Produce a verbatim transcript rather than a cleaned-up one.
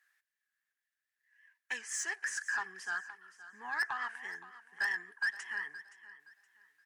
A six comes up more often than a ten.